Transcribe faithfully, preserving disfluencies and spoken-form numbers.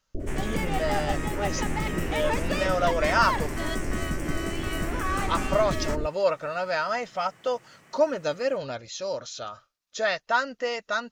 il, questo, il neolaureato approccia un lavoro che non aveva mai fatto come davvero una risorsa. Cioè tante, tante